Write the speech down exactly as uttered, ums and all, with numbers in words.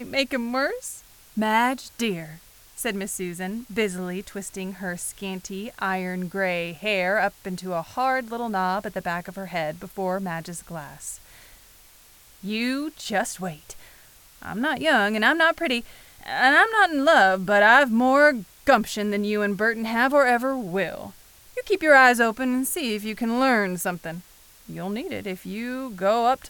Make him worse? Madge, dear, said Miss Susan, busily twisting her scanty iron-gray hair up into a hard little knob at the back of her head before Madge's glass. You just wait. I'm not young, and I'm not pretty, and I'm not in love, but I've more gumption than you and Burton have or ever will. You keep your eyes open and see if you can learn something. You'll need it if you go up to